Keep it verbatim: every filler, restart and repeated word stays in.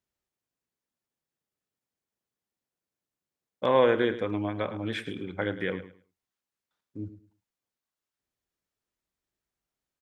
اه يا ريت، انا ما- لا ماليش في الحاجات دي قوي.